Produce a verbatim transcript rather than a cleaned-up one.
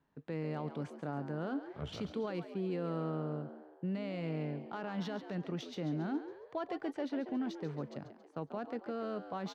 pe autostradă. Așa. Și tu ai fi uh, nearanjat pentru scenă, poate că ți-aș recunoaște vocea. Sau poate că aș